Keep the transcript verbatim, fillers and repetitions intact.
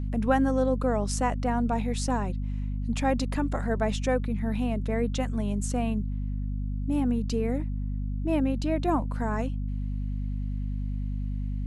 and when the little girl sat down by her side and tried to comfort her by stroking her hand very gently and saying, "Mammy dear, Mammy dear, don't cry,"